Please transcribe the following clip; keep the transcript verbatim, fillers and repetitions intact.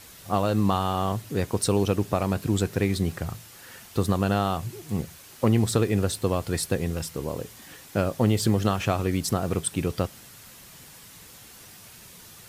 ale má jako celou řadu parametrů, ze kterých vzniká. To znamená, oni museli investovat, vy jste investovali. Oni si možná šáhli víc na evropský dotace.